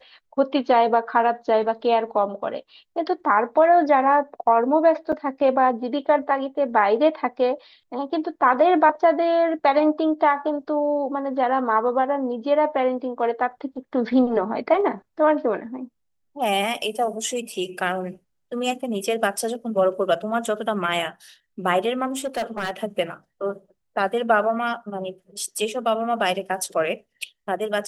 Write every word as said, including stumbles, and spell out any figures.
ক্ষতি চায় বা খারাপ চায় বা কেয়ার কম করে। কিন্তু তারপরেও যারা কর্মব্যস্ত থাকে বা জীবিকার তাগিদে বাইরে থাকে, আহ, কিন্তু তাদের বাচ্চাদের প্যারেন্টিংটা কিন্তু মানে যারা মা বাবারা নিজেরা প্যারেন্টিং করে তার থেকে একটু ভিন্ন হয়, তাই না? তোমার কি মনে হয়? হ্যাঁ, এটা অবশ্যই ঠিক। কারণ তুমি একটা নিজের বাচ্চা যখন বড় করবা, তোমার যতটা মায়া বাইরের মানুষের তত মায়া থাকবে না। তো তাদের বাবা মা, মানে যেসব বাবা মা বাইরে কাজ করে, তাদের বাচ্চা